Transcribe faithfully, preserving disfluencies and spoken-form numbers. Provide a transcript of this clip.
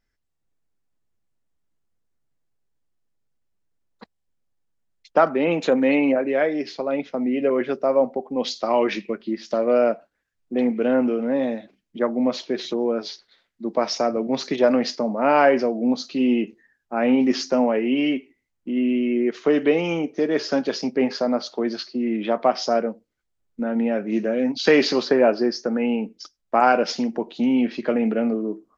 Tá bem também. Aliás, falar em família, hoje eu estava um pouco nostálgico aqui, estava lembrando, né, de algumas pessoas do passado, alguns que já não estão mais, alguns que ainda estão aí, e foi bem interessante assim pensar nas coisas que já passaram na minha vida. Eu não sei se você às vezes também para assim um pouquinho, fica lembrando